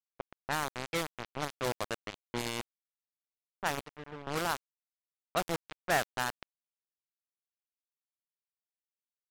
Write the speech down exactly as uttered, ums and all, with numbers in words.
หน้านี้มันดูปกติดีใครจะรู้ล่ะว่าเธอคิดแบบนั้น